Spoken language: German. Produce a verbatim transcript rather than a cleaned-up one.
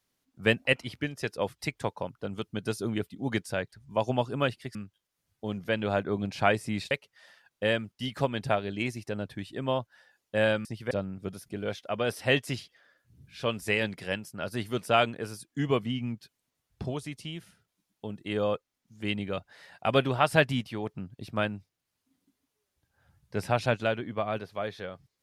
wenn Ed Ich Bin's jetzt auf TikTok kommt, dann wird mir das irgendwie auf die Uhr gezeigt. Warum auch immer, ich krieg's. Und wenn du halt irgendeinen Scheiß siehst, ähm, die Kommentare lese ich dann natürlich immer. Ähm, nicht weg, dann wird es gelöscht. Aber es hält sich schon sehr in Grenzen. Also ich würde sagen, es ist überwiegend positiv und eher weniger. Aber du hast halt die Idioten. Ich meine, das hast halt leider überall, das weiß ich ja.